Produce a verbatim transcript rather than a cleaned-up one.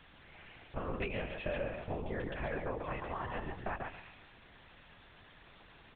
Big enough to hold your entire pipeline at its back.